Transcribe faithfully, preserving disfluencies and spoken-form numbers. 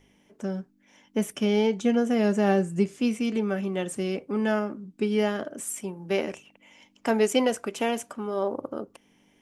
To- Es que yo no sé, o sea, es difícil imaginarse una vida sin ver. En cambio, sin escuchar es como,